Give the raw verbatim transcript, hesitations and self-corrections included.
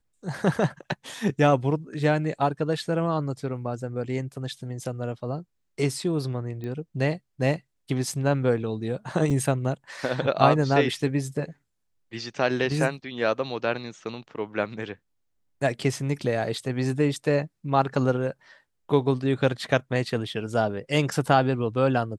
Ya burada yani arkadaşlarıma anlatıyorum bazen böyle yeni tanıştığım insanlara falan. S E O uzmanıyım diyorum. Ne? Ne? Gibisinden böyle oluyor insanlar. Abi Aynen abi şey, işte biz de biz dijitalleşen dünyada modern insanın problemleri. ya kesinlikle ya işte biz de işte markaları Google'da yukarı çıkartmaya çalışıyoruz abi. En kısa tabir bu. Böyle